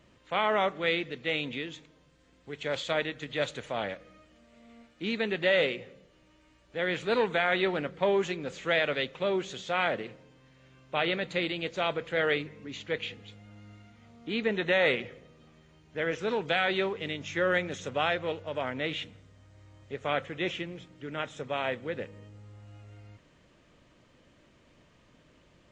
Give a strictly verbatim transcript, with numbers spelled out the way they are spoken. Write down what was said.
far outweighed the dangers which are cited to justify it. Even today, there is little value in opposing the threat of a closed society by imitating its arbitrary restrictions. Even today, there is little value in ensuring the survival of our nation if our traditions do not survive with it.